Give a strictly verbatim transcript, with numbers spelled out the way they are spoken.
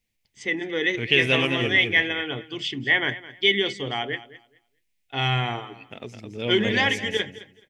Senin böyle yakalamanı engellemem lazım. Dur şimdi hemen. Geliyor soru abi. Aa, Ölüler Günü.